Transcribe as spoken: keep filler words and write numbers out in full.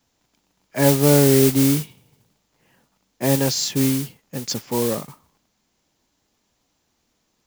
Eveready, Anna Sui and Sephora